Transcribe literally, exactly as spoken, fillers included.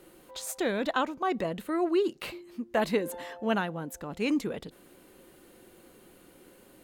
stirred out of my bed for a week. That is, when I once got into it.